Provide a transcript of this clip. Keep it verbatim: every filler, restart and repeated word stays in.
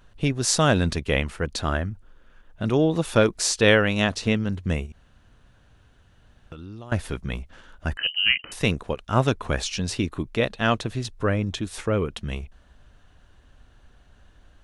He was silent again for a time, and all the folks staring at him and me. The life of me, I couldn't think what other questions he could get out of his brain to throw at me.